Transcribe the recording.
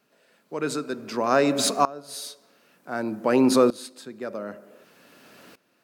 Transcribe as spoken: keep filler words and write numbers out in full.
What is it that drives us and binds us together?